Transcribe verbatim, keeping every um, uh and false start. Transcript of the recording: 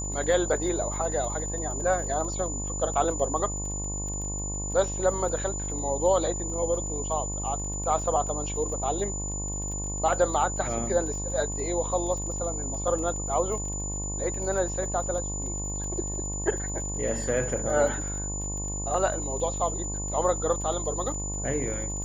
مجال بديل او حاجه او حاجه تانية اعملها. يعني انا مثلا بفكر اتعلم برمجه، بس لما دخلت في الموضوع لقيت ان هو برضه صعب. قعدت بتاع سبع ثمان شهور بتعلم، بعد ما قعدت احسب اه كده انا لسه لي قد ايه واخلص مثلا المسار اللي انا كنت عاوزه، لقيت ان انا لسه لي بتاع ثلاث سنين. يا ساتر. اه اه اه لا الموضوع صعب جدا. انت عمرك جربت تتعلم برمجه؟ ايوه ايوه